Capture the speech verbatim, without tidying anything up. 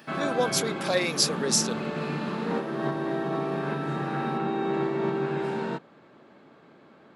Who wants to be paying Sir Risdon?